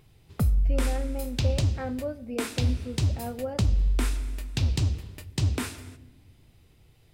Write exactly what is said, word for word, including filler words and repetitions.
Finalmente, ambos vierten sus aguas